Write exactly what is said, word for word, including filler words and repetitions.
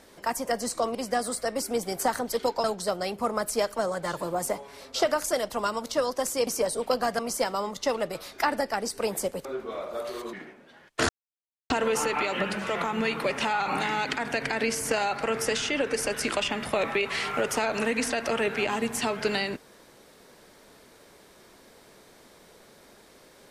კაციტაძის კომიტის დაზუსტების მიზნით სახელმწიფო უგზავნა ინფორმაცია ყველა დარღვევაზე. შეგახსენებთ, რომ ამომრჩეველთა სიებსიას უკვე გადამისია ამომრჩევლები კარდაკარის პრინციპით. Harvesები ალბათ უფრო გამოიკვეთა კარდაკარის პროცესში, როდესაც იყო შემთხვევები, როცა რეგისტრატორები არ იცავდნენ